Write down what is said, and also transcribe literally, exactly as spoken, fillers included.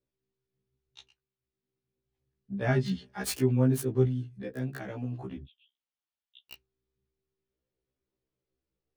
Daji a cikin wani tsibiri da ɗan ƙaramin kududdufi.